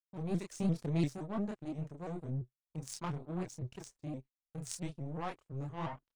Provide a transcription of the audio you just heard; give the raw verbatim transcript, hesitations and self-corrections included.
The music seems to me so wonderfully interwoven, in spite of all its simplicity and speaking right from the heart.